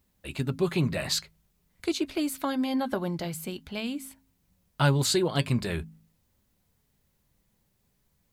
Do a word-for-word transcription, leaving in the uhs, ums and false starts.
At the booking desk. Could you please find me another window seat, please? I will see what I can do.